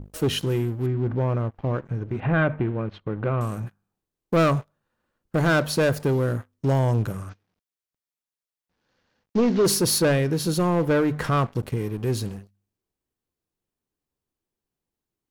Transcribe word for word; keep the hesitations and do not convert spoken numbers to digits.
Selfishly, we would want our partner to be happy once we're gone. Well, perhaps after we're long gone. Needless to say, this is all very complicated, isn't it?